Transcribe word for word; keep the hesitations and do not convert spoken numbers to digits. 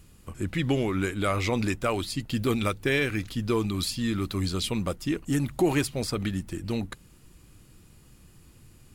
Et puis bon, l'argent de l'État aussi qui donne la terre et qui donne aussi l'autorisation de bâtir, il y a une co-responsabilité. Donc